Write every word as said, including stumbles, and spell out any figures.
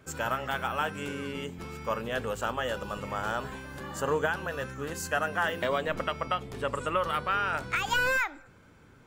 Sekarang kakak lagi. Skornya dua sama ya teman-teman. Seru kan main Net Quiz? Sekarang kak ini hewannya petak-petak bisa bertelur apa? Ayam.